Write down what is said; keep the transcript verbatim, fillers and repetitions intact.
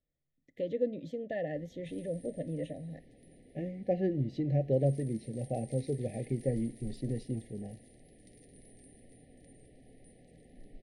给这个女性带来的其实是一种不可逆的伤害。哎，但是女性她得到这笔钱的话，她是不是还可以再有新的幸福呢？